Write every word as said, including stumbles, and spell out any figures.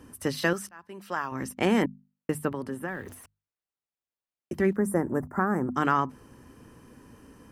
to show-stopping flowers and irresistible desserts. three percent with Prime on all